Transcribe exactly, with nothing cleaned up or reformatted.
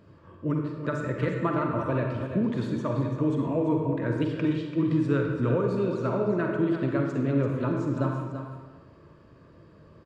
Und das erkennt man dann auch relativ gut, es ist auch mit bloßem Auge gut ersichtlich. Und diese Läuse saugen natürlich eine ganze Menge Pflanzensaft